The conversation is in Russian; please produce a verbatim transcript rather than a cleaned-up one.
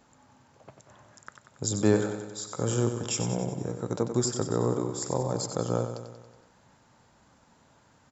сбер скажи почему я когда быстро говорю слова искажают